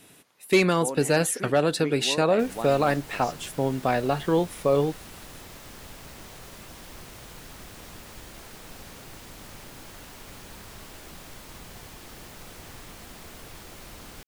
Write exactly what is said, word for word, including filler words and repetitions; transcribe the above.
Females possess a relatively shallow fur-lined pouch formed by lateral fold.